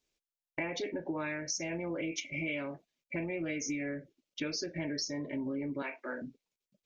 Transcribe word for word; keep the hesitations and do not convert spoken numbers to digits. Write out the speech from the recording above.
Adgett McGuire, Samuel H. Hale, Henry Lazier, Joseph Henderson, and William Blackburn.